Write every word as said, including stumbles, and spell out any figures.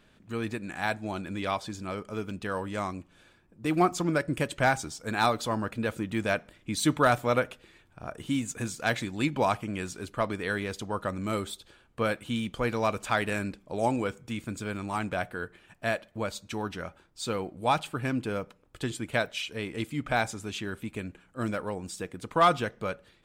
really didn't add one in the offseason other, other than Daryl Young. They want someone that can catch passes, and Alex Armour can definitely do that. He's super athletic. Uh, he's his actually lead blocking is, is probably the area he has to work on the most, but he played a lot of tight end along with defensive end and linebacker at West Georgia. So watch for him to potentially catch a, a few passes this year if he can earn that role and stick. It's a project, but